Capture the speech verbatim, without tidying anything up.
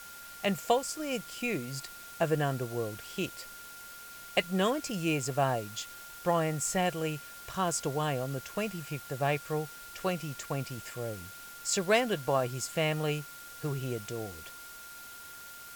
and falsely accused of an underworld hit. At ninety years of age, Brian sadly passed away on the twenty-fifth of April twenty twenty-three, surrounded by his family, who he adored.